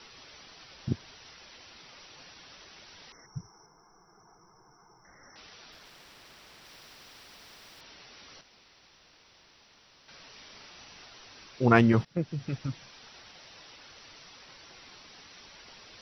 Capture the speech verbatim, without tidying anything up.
Un año.